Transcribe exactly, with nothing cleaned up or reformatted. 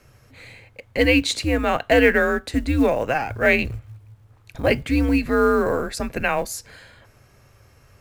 an H T M L editor to do all that, right? Like Dreamweaver or something else.